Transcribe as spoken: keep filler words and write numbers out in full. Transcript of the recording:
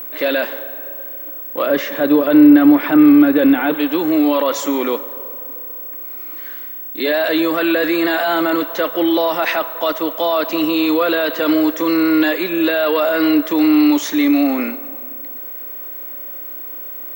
له وأشهد أن محمدًا عبده ورسوله يا أيها الذين آمنوا اتقوا الله حق تقاته ولا تموتن إلا وأنتم مسلمون